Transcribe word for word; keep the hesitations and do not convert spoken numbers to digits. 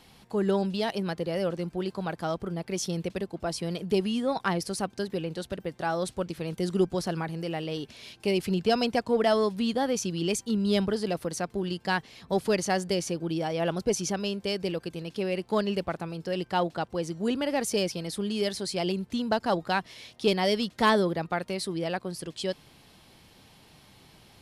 Colombia, en materia de orden público, marcado por una creciente preocupación debido a estos actos violentos perpetrados por diferentes grupos al margen de la ley, que definitivamente ha cobrado vida de civiles y miembros de la fuerza pública o fuerzas de seguridad. Y hablamos precisamente de lo que tiene que ver con el departamento del Cauca, pues Wilmer Garcés, quien es un líder social en Timba, Cauca, quien ha dedicado gran parte de su vida a la construcción